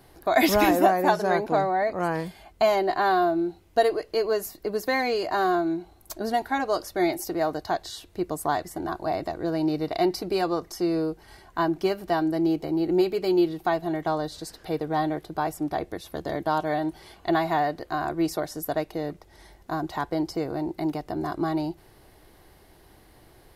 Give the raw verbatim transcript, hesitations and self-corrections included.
part. Right, right, that's how exactly. the Marine Corps works. Right. And um, but it it was it was very um, it was an incredible experience to be able to touch people's lives in that way that really needed, and to be able to um, give them the need they needed. Maybe they needed five hundred dollars just to pay the rent or to buy some diapers for their daughter, and and I had uh, resources that I could um, tap into and, and get them that money.